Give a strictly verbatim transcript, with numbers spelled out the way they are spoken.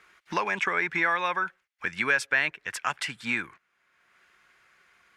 Low intro A P R lover? With U S Bank, it's up to you.